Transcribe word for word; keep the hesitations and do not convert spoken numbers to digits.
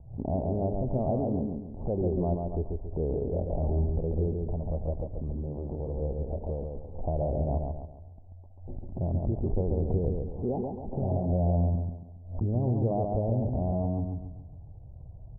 And I think I didn't study as much with this theory at home, but I did kind of look up some maneuvers a little bit to try to, you know, um, keep each other good. Yeah. And, um, you know, we go out there, um,